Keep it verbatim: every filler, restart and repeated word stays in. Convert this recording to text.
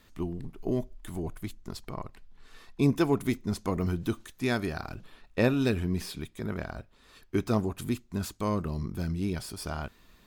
blod och vårt vittnesbörd. Inte vårt vittnesbörd om hur duktiga vi är eller hur misslyckade vi är, utan vårt vittnesbörd om vem Jesus är.